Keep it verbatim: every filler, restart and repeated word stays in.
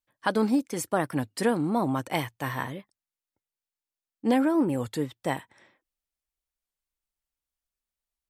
hade hon hittills bara kunnat drömma om att äta här. När Romy åt ute